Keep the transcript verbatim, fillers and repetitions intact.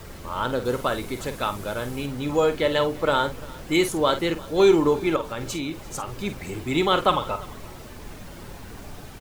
महानगरपालिकेच्या कामगारांनी निवळ केल्या उपरांत ते सुवातेर कोयर उडोवपी लोकांची सामकी भिरभिरी मारता म्हाका.